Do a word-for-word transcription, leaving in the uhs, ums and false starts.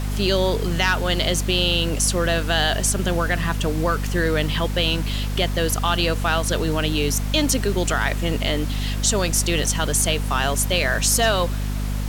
feel that one as being sort of uh, something we're going to have to work through and helping get those audio files that we want to use into Google Drive and, and showing students how to save files there. So